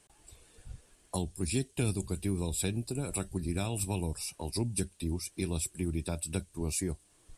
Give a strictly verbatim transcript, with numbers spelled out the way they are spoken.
El projecte educatiu del centre recollirà els valors, els objectius i les prioritats d'actuació.